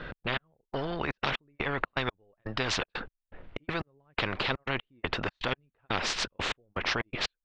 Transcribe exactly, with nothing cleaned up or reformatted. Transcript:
Now all is utterly irreclaimable and desert. Even the lichen cannot adhere to the stony casts of former trees.